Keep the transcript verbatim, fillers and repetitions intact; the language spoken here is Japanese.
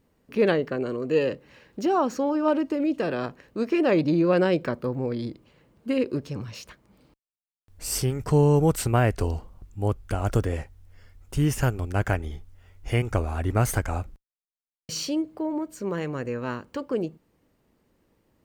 受けないかなので、じゃあそう言われてみたら受けない理由はないかと思い、で受けました。信仰を持つ前と持った後で T さんの中に変化はありましたか？信仰を持つ前までは特に